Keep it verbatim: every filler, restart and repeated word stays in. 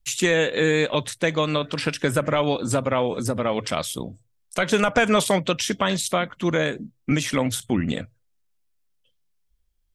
od tego no, troszeczkę zabrało, zabrało, zabrało czasu. Także na pewno są to trzy państwa, które myślą wspólnie.